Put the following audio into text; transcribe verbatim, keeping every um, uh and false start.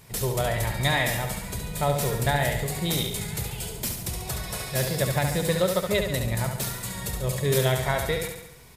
ถูกอะไรหาง่ายนะครับเข้าศูนย์ได้ทุกที่แล้วที่สำคัญคือเป็นรถประเภทหนึ่งนะครับก็คือราคาซื้อ